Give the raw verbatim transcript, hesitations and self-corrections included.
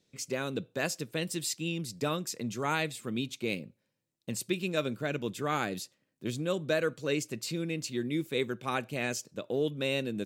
breaks down the best defensive schemes, dunks, and drives from each game. And speaking of incredible drives, there's no better place to tune into your new favorite podcast, The Old Man and the